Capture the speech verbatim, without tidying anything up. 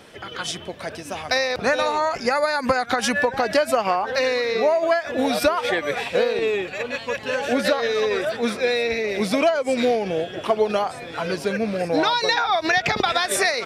akajipo kageza aha noneho yaba yambaye akajipo kageza aha wowe uza uza uzureba umuntu ukabona ameze nk'umuntu noneho mureke mbabaze